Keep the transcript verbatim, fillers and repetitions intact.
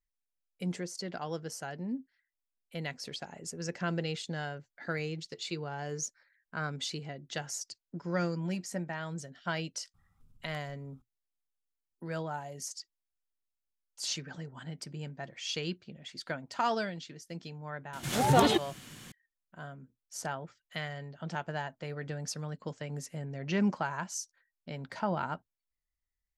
interested all of a sudden in exercise. It was a combination of her age that she was. Um, she had just grown leaps and bounds in height and realized she really wanted to be in better shape. You know, she's growing taller and she was thinking more about her physical um, self. And on top of that, they were doing some really cool things in their gym class in co-op.